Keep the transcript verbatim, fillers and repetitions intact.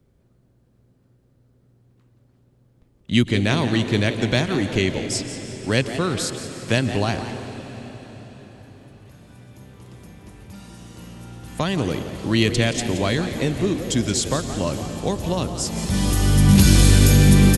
You can now reconnect the battery cables. Red first, then black. Finally, reattach the wire and boot to the spark plug or plugs.